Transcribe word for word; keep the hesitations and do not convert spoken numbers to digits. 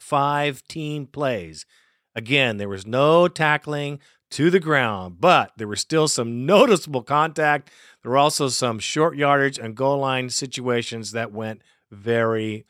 five team plays. Again, there was no tackling to the ground, but there was still some noticeable contact. There were also some short yardage and goal line situations that went very